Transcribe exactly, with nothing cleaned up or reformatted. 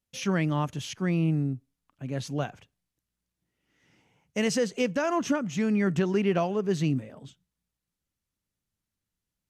gesturing off to screen, I guess, left. And it says, if Donald Trump Junior deleted all of his emails,